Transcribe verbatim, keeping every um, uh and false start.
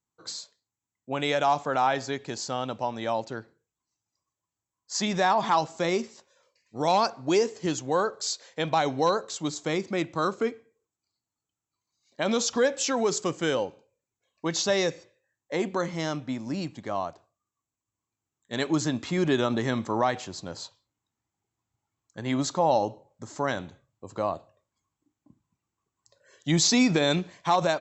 when he had offered Isaac his son upon the altar? See thou how faith wrought with his works, and by works was faith made perfect? And the scripture was fulfilled, which saith, Abraham believed God, and it was imputed unto him for righteousness. And he was called the friend of God. You see then how that